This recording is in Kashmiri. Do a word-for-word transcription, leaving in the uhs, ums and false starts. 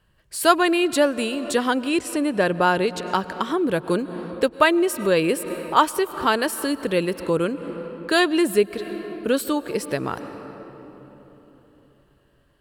سۄ بنییہِ جلدی جہانگیر سٕنٛدِ دربارٕچ اکھ اہم رکن تہٕ پننِس بٲیِس آصف خانس سۭتۍ رلِتھ کوٚرُن قٲبلِ ذکر رسوخ استعمال۔